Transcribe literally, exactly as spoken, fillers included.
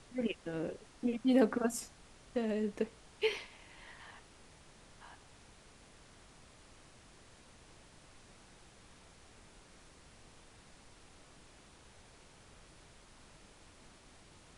这里的 T P 的歌曲，对对对。